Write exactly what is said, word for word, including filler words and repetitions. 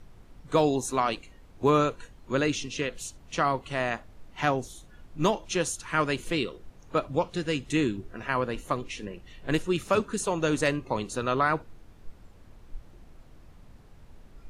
goals like work, relationships, childcare, health, not just how they feel, but what do they do and how are they functioning? And if we focus on those endpoints and allow